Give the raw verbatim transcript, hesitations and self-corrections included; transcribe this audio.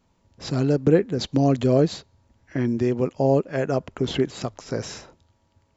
Celebrate the small joys and they will all add up to sweet success.